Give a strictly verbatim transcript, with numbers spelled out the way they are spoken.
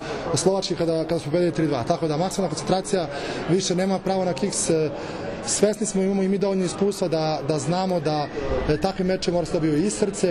Slovački kada, kada smo pobedili tri dva. Tako da maksimalna koncentracija, više nema pravo na kiks. Svesni smo, imamo i mi dovoljno iskustva da, da znamo da takvi meče mora se dobiju i srce